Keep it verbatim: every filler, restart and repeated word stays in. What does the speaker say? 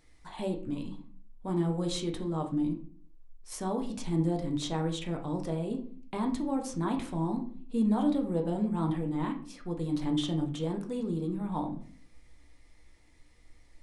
Hate me when I wish you to love me. So he tended and cherished her all day, and towards nightfall he knotted a ribbon round her neck with the intention of gently leading her home.